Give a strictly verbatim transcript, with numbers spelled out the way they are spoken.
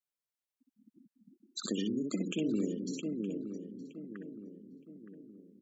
Скажи мне, какие